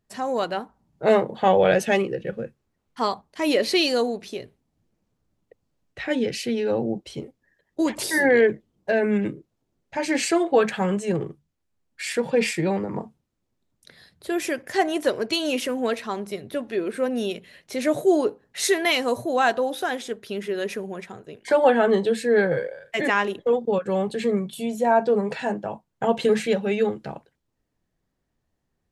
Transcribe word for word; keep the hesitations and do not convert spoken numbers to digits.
猜我的。嗯，好，我来猜你的这回。好，它也是一个物品，它也是一个物品，物体。是嗯，它是生活场景是会使用的吗？就是看你怎么定义生活场景。就比如说你其实户室内和户外都算是平时的生活场景吧，生活场景就是日常在家里。生活中，就是你居家都能看到，然后平时也会用到的。